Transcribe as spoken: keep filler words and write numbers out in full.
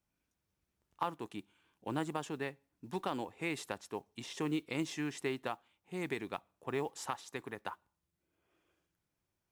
ある時、同じ場所で部下の兵士たちと一緒に演習していたヘーベルがこれを察してくれた。